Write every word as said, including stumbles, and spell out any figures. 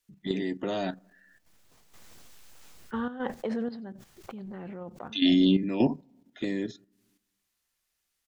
eh, Prada. Ah, eso no es una tienda de ropa. ¿Y no? ¿Qué es?